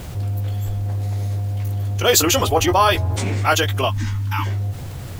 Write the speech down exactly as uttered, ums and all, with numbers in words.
Today's solution was brought to you by Magic Glove. Ow.